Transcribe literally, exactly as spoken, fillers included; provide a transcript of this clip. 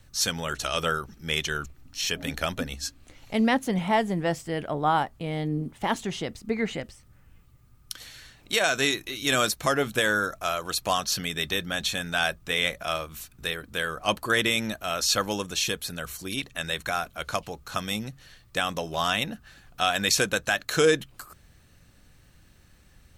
similar to other major shipping companies. And Matson has invested a lot in faster ships, bigger ships. Yeah, they, you know, as part of their uh, response to me, they did mention that they of they're they're upgrading uh, several of the ships in their fleet, and they've got a couple coming down the line. Uh, and they said that that could